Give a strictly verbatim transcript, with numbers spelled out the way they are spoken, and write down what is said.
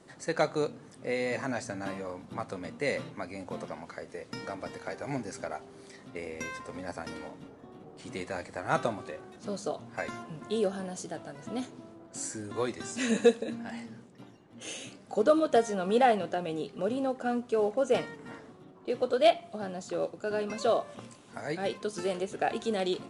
せっかく、えー、話した内容をまとめて、まあ、原稿とかも書いて頑張って書いたもんですから、えー、ちょっと皆さんにも聞いていただけたらなと思って。そうそう、はい、うん、いいお話だったんですね。すごいです、はい、子どもたちの未来のために森の環境保全ということでお話を伺いましょう。はい、はい、突然ですがいきなり